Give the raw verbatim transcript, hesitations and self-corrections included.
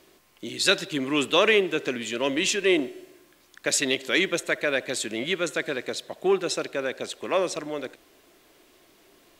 عزتی که امروز دارین در تلویزیون ها میشورین، کسی نکتایی بسته کرده، کسی رنگی بسته کرده، کسی پاکول در سر کرده، کسی کلاه در سر مانده.